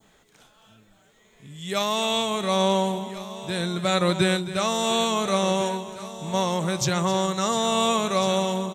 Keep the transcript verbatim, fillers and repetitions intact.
یارا دل بر و دل دارا ماه جهان آرا